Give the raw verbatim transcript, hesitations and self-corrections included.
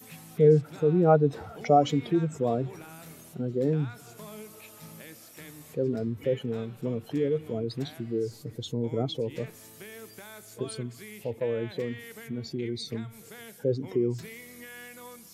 Okay, so we had it trashing to the fly, and again, given an impression of one or two other flies, this would be like a small grasshopper. Put some hopper legs on, and this here is some pheasant tail.